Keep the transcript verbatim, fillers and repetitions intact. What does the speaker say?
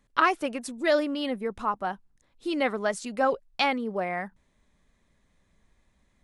I think it's really mean of your papa. He never lets you go anywhere.